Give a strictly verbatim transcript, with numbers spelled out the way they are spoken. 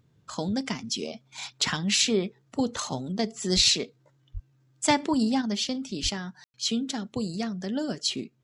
同的感觉，尝试不同的姿势，在不一样的身体上寻找不一样的乐趣，